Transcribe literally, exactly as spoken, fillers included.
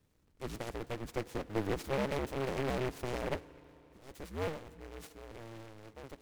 Dus dat ik een stukje bewustwording van de inhoud veranderen. Het is wel bewustwording, want ik